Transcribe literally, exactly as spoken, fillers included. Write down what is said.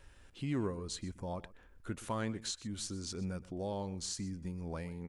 Heroes, he thought, could find excuses in that long, seething lane.